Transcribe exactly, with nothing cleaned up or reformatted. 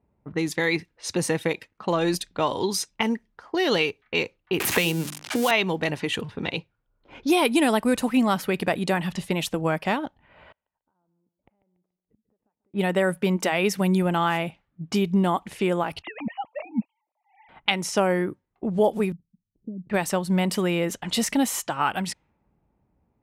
of these very specific closed goals, and clearly it, it's been way more beneficial for me. Yeah, you know, like we were talking last week about you don't have to finish the workout. You know, there have been days when you and I did not feel like doing something. And so what we've said to ourselves mentally is, I'm just going to start. I'm just